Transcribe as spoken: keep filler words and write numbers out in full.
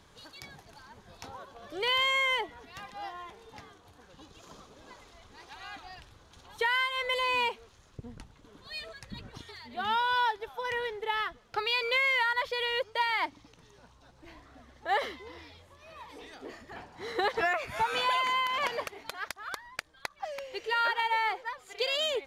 네! Kör Emily! Ja, du får hundra! Kom igen nu, annars är du ute! Kom igen! Du klarar det! Skrik!